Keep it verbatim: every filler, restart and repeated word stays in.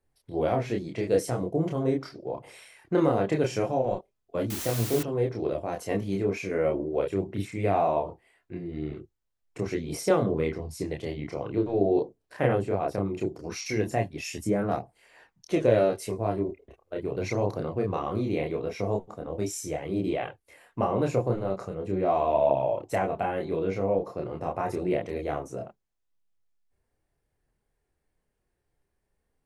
主要是以这个项目工程为主。那么这个时候，我以项目工程为主的话，前提就是我就必须要，嗯，就是以项目为中心的这一种，又看上去好像就不是在以时间了。这个情况就，呃，有的时候可能会忙一点，有的时候可能会闲一点。忙的时候呢，可能就要加个班，有的时候可能到八九点这个样子。